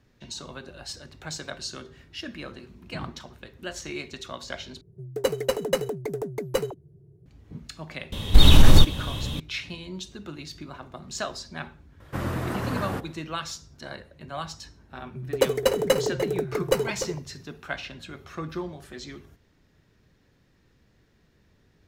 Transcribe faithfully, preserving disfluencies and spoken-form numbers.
and sort of a, a, a depressive episode, should be able to get on top of it. Let's say eight to twelve sessions. Okay, that's because we changed the beliefs people have about themselves. Now, if you think about what we did last uh, in the last um, video, we said that you progress into depression through a prodromal phase. You